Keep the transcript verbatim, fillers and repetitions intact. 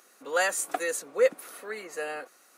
Bless this whip freezer.